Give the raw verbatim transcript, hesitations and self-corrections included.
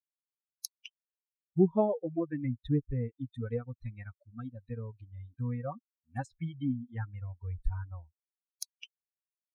Huho ũmũthĩ nĩ ituĩte itua rĩa gũteng'era kuma irathĩro nginya ithũĩro na spidi ya mĩrongo ĩtano.